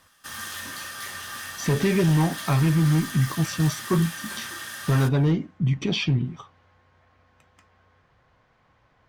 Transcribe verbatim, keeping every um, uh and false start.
Cet événement a réveillé une conscience politique dans la vallée du Cachemire.